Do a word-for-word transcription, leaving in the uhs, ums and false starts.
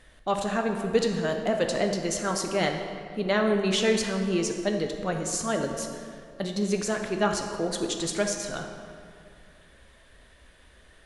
After having forbidden her ever to enter this house again, he now only shows how he is offended by his silence, and it is exactly that, of course, which distresses her.